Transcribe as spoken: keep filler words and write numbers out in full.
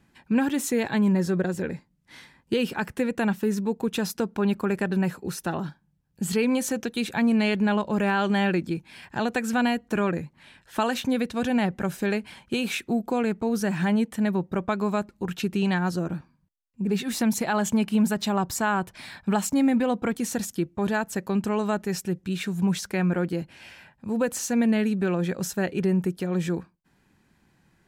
Mnohdy si je ani nezobrazili. Jejich aktivita na Facebooku často po několika dnech ustala. Zřejmě se totiž ani nejednalo o reálné lidi, ale takzvané troly. Falešně vytvořené profily, jejichž úkol je pouze hanit nebo propagovat určitý názor. Když už jsem si ale s někým začala psát, vlastně mi bylo proti srsti pořád se kontrolovat, jestli píšu v mužském rodě. Vůbec se mi nelíbilo, že o své identitě lžu.